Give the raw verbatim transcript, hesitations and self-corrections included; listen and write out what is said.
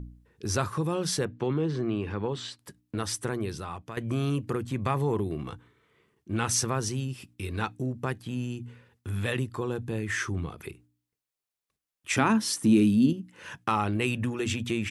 Zachoval se pomezný hvozd na straně západní proti Bavorům, na svazích i na úpatí velikolepé Šumavy. Část její a nejdůležitější